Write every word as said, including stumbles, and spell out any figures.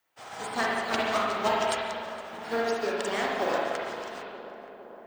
This time it's coming on the left. Curves go down forward.